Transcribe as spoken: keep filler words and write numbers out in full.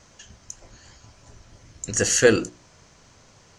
the fill